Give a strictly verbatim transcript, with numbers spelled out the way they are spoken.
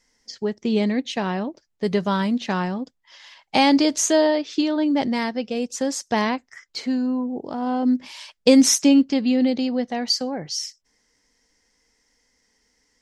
with the inner child, the divine child. And it's a healing that navigates us back to um, instinctive unity with our source.